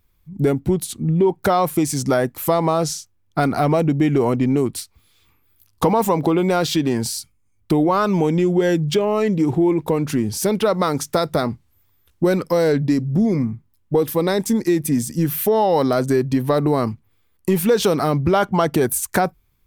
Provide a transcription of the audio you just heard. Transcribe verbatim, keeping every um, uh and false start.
Then put local faces like farmers and Ahmadu Bello on the notes. Coming from colonial shillings to one money where join the whole country. Central bank start am when oil dey boom, but for nineteen eighties, e fall as they devalue am. Inflation and black market scatter